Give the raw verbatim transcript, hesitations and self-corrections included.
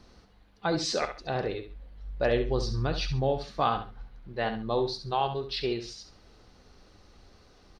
I sucked at it, but it was much more fun than most normal chess.